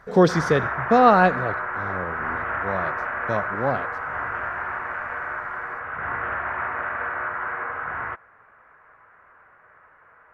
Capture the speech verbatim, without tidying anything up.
Of course, he said, but, like, oh, what? But what?